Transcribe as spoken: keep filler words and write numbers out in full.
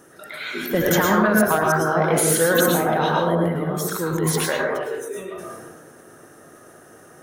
The town of Arzela is served by the Holland Middle School District.